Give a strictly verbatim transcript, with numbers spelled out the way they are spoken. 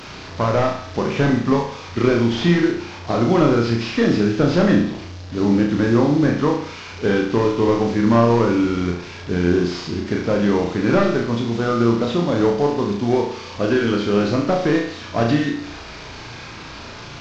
para, por ejemplo, reducir algunas de las exigencias de distanciamiento, de un metro y medio a un metro. Eh, todo esto lo ha confirmado el eh, secretario general del Consejo Federal de Educación, Mario Porto, que estuvo ayer en la ciudad de Santa Fe. Allí